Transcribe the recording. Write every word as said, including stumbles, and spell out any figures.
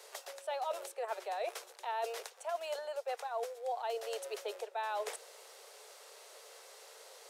So I'm just going to have a go. Um, tell me a little bit about what I need to be thinking about.